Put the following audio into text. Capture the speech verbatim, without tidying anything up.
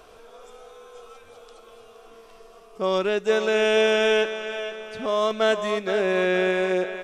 کار دل تا مدینه